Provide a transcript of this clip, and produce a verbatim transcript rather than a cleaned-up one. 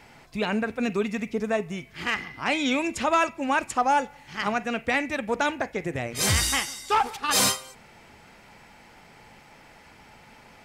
তুই আন্ডারপ্যানে দড়ি যদি কেটে দেয় দিক, আই ইয়ং ছাবাল কুমার ছাবাল আমার যেন প্যান্টের বোতামটা কেটে দেয়।